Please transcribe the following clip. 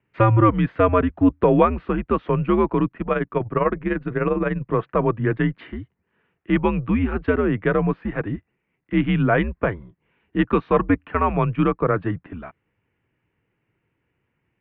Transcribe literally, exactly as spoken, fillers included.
ଆସାମର ମିସାମାରିକୁ ତୱାଙ୍ଗ ସହିତ ସଂଯୋଗ କରୁଥିବା ଏକ ବ୍ରଡ୍ ଗେଜ୍ ରେଳ ଲାଇନ୍ ପ୍ରସ୍ତାବ ଦିଆଯାଇଛି ଏବଂ ଦୁଇ ହଜାର ଏଗାର ମସିହାରେ ଏହି ଲାଇନ୍ ପାଇଁ ଏକ ସର୍ବେକ୍ଷଣ ମଞ୍ଜୁର କରାଯାଇଥିଲା।